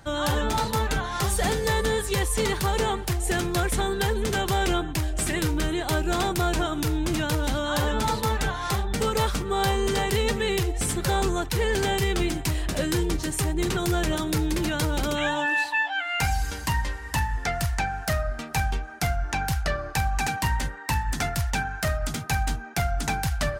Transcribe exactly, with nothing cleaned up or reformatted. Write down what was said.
Senden özgesi haram, sen varsan ben de varam. Sevmeni aram aram yar. Bırakma ellerimi, sıkallat ellerimi, ölünce senin olaram yar.